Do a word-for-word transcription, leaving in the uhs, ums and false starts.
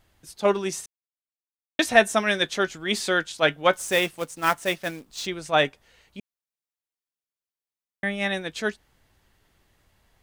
It's totally safe. I just had someone in the church research like what's safe, what's not safe, and she was like, you Marianne in the church